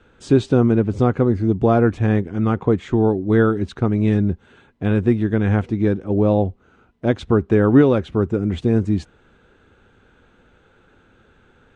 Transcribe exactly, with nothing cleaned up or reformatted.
system, and if it's not coming through the bladder tank, I'm not quite sure where it's coming in, and I think you're going to have to get a well expert there, a real expert that understands these